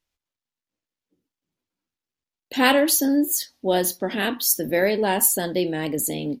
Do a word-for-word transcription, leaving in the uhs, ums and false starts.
Patterson's was perhaps the very last Sunday magazine